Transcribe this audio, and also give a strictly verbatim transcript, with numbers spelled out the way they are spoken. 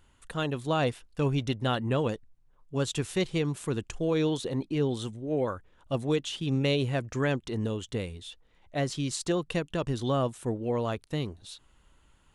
kind of life, though he did not know it, was to fit him for the toils and ills of war, of which he may have dreamt in those days, as he still kept up his love for warlike things.